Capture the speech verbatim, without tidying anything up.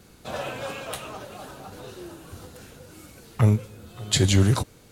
من چجوری